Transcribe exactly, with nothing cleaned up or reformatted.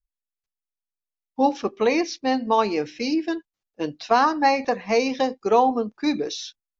Hoe ferpleatst men mei jin fiven in twa meter hege gromen kubus?